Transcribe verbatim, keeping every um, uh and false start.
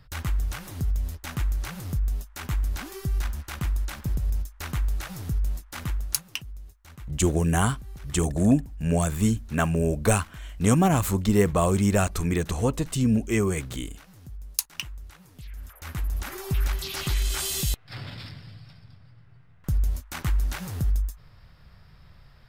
Jogona, Jogu, Mwathi na Muga nio marabungire bao iria iratumire tuhote timu iyo engi.